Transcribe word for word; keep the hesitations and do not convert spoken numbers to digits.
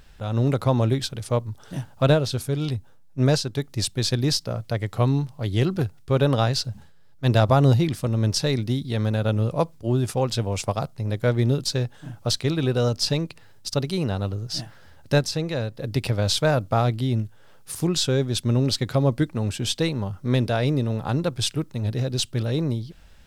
Der er nogen, der kommer og løser det for dem. Ja. Og der er der selvfølgelig en masse dygtige specialister, der kan komme og hjælpe på den rejse. Men der er bare noget helt fundamentalt i, jamen er der noget opbrud i forhold til vores forretning, der gør, vi er nødt til ja. at skille det lidt ad og tænke strategien anderledes. Ja. Der tænker jeg, at det kan være svært bare at give en fuld service med nogen, der skal komme og bygge nogle systemer, men der er egentlig nogle andre beslutninger, det her det spiller ind i.